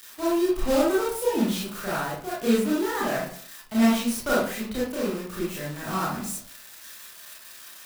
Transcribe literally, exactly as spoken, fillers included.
"Why, you poor little thing," she cried. "What is the matter?" And as she spoke she took the little creature in her arms.